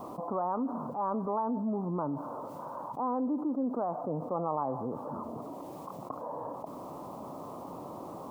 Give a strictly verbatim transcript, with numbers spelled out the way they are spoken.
trends and land movements. And it is interesting to analyze it.